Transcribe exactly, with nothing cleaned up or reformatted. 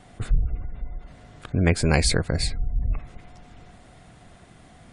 It makes a nice surface.